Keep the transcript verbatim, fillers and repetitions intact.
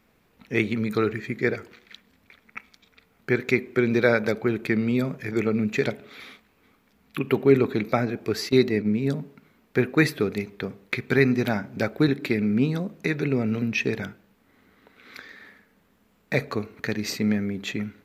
Egli mi glorificherà, perché prenderà da quel che è mio e ve lo annuncerà. Tutto quello che il Padre possiede è mio, per questo ho detto che prenderà da quel che è mio e ve lo annuncerà. Ecco, carissimi amici,